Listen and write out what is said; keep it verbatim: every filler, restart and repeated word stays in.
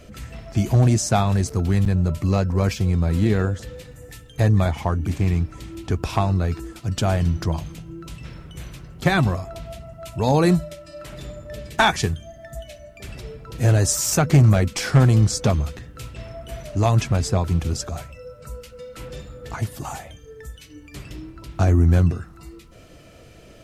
The only sound is the wind and the blood rushing in my ears, and my heart beginning to pound like a giant drum. Camera, rolling, action! And I suck in my churning stomach, launch myself into the sky. I fly. I remember.